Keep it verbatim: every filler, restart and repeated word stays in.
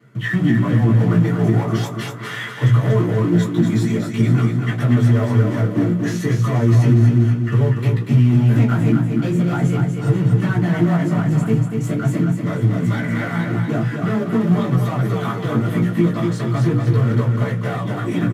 hyvin komediahuonosta, koska on onnistumisiakin. Tämmöisiä on sekaisin, rocket kiinni. Sekaisin, ei sekaisin. Tää on tällainen nuorisoaisesti sekaisin. Mä ymmärrän. Joo, kun maailmassa tarjotaan, on fiktiota, sekaisin, toinen tokkari täällä.